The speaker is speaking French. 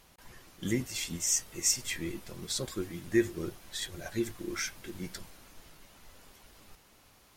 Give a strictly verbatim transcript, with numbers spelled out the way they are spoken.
L'édifice est situé dans le centre-ville d'Évreux, sur la rive gauche de l'Iton.